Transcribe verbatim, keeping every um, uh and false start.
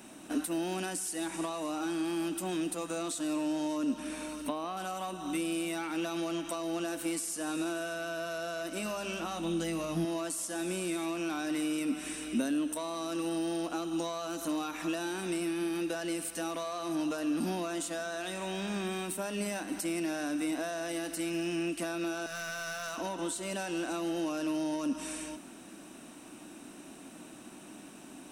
تَأْتُونَ السِّحْرَ وَأَنتُمْ تُبْصِرُونَ قَالَ رَبِّي يَعْلَمُ الْقَوْلَ فِي السَّمَاءِ وَالْأَرْضِ وَهُوَ السَّمِيعُ الْعَلِيمُ بَلْ قَالُوا أَضْغَاثُ أَحْلَامٍ بَلِ افْتَرَاهُ بَلْ هُوَ شَاعِرٌ فَلْيَأْتِنَا بِآيَةٍ كَمَا أُرْسِلَ الْأَوَّلُونَ